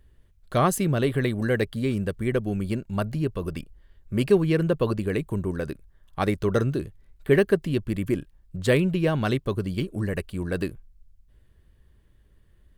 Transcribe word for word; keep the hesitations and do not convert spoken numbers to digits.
காசி மலைகளை உள்ளடக்கிய இந்த பீடபூமியின் மத்தியப் பகுதி மிக உயர்ந்த பகுதிகளைக் கொண்டுள்ளது, அதைத் தொடர்ந்து கிழக்கத்திய பிரிவில் ஜைண்டியா மலைப் பகுதியை உள்ளடக்கியுள்ளது.